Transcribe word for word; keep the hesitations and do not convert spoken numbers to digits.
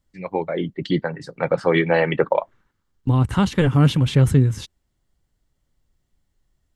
の方がいいって聞いたんですよ。なんかそういう悩みとかは。まあ確かに話もしやすいですし